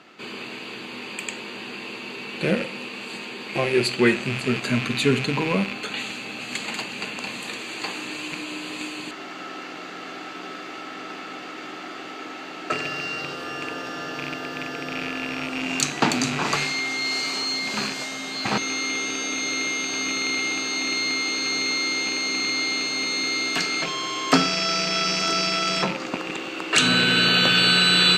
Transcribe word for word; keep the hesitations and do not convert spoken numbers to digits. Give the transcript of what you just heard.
There. I'm just waiting for the temperature to go up.